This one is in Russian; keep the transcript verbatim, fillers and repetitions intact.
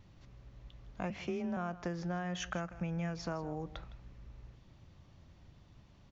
афина а ты знаешь как меня зовут